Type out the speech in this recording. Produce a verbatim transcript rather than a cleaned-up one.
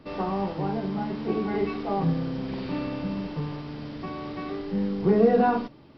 Oh, one of my favorite songs. Without